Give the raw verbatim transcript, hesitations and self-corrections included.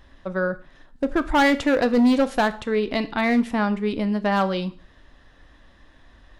the proprietor of a needle factory and iron foundry in the valley.